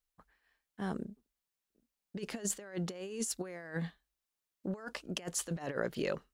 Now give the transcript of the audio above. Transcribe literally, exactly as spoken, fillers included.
Um, because there are days where work gets the better of you.